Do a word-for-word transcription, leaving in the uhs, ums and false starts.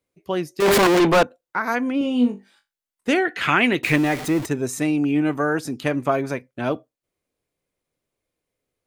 plays differently, but I mean, they're kind of connected to the same universe. And Kevin Feige was like, nope.